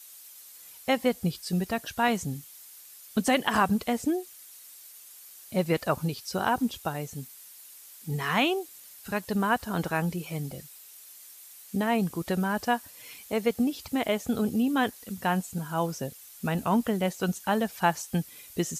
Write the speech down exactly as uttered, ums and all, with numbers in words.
Er wird nicht zu Mittag speisen. Und sein Abendessen? Er wird auch nicht zu Abend speisen. Nein? Fragte Martha und rang die Hände. Nein, gute Martha, er wird nicht mehr essen und niemand im ganzen Hause. Mein Onkel lässt uns alle fasten, bis es